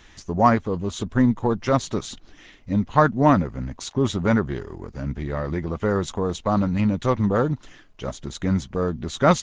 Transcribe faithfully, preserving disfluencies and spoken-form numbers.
the wife of a Supreme Court justice. In part one of an exclusive interview with N P R legal affairs correspondent Nina Totenberg, Justice Ginsburg discussed